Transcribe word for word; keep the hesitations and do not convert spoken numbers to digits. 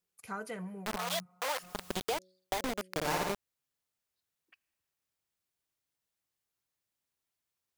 调整目光。